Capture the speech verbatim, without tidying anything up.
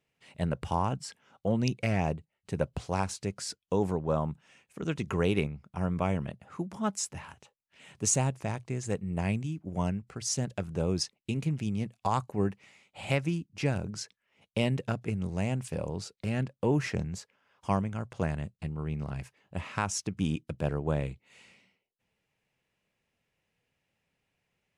And the pods only add to the plastic's overwhelm, further degrading our environment. Who wants that? The sad fact is that ninety-one percent of those inconvenient, awkward, heavy jugs end up in landfills and oceans, harming our planet and marine life. There has to be a better way.